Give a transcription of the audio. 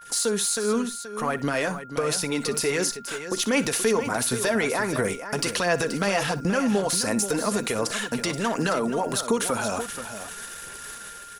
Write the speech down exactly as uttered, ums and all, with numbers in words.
So soon? cried Maya, bursting into tears, which made the field mouse very angry and declared that Maya had no more sense than other girls and did not know what was good for her.